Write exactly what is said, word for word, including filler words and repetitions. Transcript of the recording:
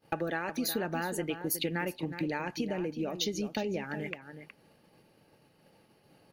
elaborati sulla base dei questionari compilati dalle diocesi italiane.